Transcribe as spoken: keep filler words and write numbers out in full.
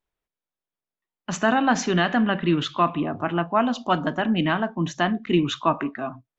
Està relacionat amb la crioscòpia, per la qual es pot determinar la constant crioscòpica.